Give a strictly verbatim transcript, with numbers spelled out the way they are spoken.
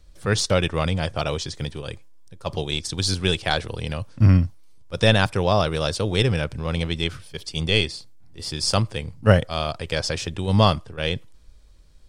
first started running, I thought I was just going to do like a couple of weeks, which is really casual, you know. Mm-hmm. But then after a while, I realized, oh, wait a minute, I've been running every day for fifteen days. This is something. Right. Uh, I guess I should do a month, right?